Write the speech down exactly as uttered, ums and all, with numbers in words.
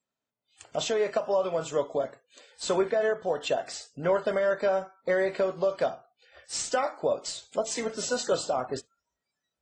I'll show you a couple other ones real quick. So we've got airport checks. North America, area code lookup. Stock quotes. Let's see what the Cisco stock is.